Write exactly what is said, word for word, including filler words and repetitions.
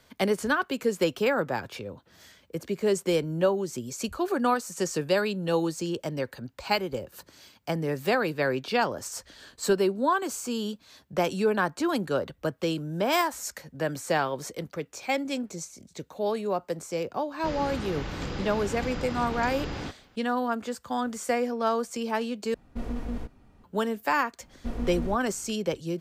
And it's not because they care about you. It's because they're nosy. See, covert narcissists are very nosy and they're competitive and they're very, very jealous. So they want to see that you're not doing good, but they mask themselves in pretending to to call you up and say, oh, how are you? You know, is everything all right? You know, I'm just calling to say hello, see how you do. When in fact, they want to see that you're